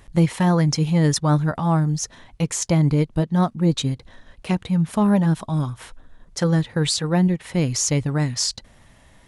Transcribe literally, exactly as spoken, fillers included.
They fell into his while her arms, extended but not rigid, kept him far enough off to let her surrendered face say the rest.